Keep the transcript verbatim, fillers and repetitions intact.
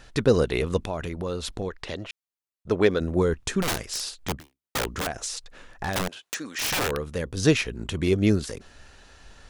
stability of the party was portentous. The women were too nice to be well-dressed, and too sure of their position to be amusing.